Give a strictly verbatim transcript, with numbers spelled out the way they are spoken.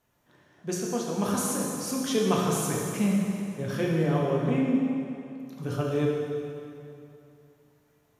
בסופו של דבר, מחסה, סוג של מחסה. כן. החל מהאוהלים וכלה